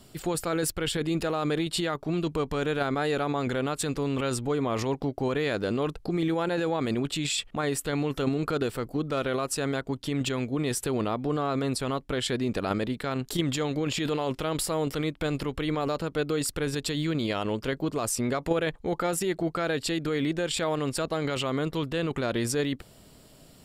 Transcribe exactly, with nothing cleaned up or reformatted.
Fost ales președinte al Americii, acum, după părerea mea, eram angrenați într-un război major cu Coreea de Nord, cu milioane de oameni uciși. Mai este multă muncă de făcut, dar relația mea cu Kim Jong-un este una bună, a menționat președintele american. Kim Jong-un și Donald Trump s-au întâlnit pentru prima dată pe doisprezece iunie anul trecut la Singapore, ocazie cu care cei doi lideri și-au anunțat angajamentul denuclearizării.